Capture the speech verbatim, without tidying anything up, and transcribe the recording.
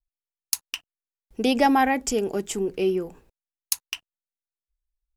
Ndiga marateng' ochung' e yo